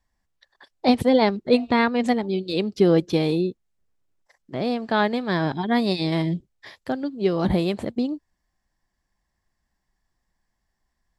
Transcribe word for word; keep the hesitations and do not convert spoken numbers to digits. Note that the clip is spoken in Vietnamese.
Em sẽ làm, yên tâm, em sẽ làm nhiều nhiệm chừa chị. Để em coi, nếu mà ở đó nhà có nước dừa thì em sẽ biến